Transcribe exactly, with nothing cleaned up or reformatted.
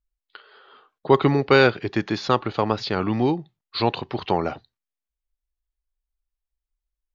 Quoique mon père ait été simple pharmacien à L'Houmeau, j'entre pourtant là.